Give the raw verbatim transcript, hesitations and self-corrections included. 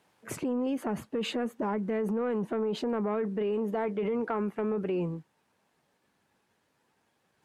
Extremely suspicious that there's no information about brains that didn't come from a brain.